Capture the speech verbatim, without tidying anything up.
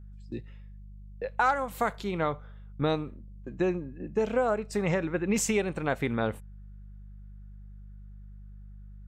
I don't fucking know. Men det, det rör inte så in i helvete. Ni ser inte den här filmen.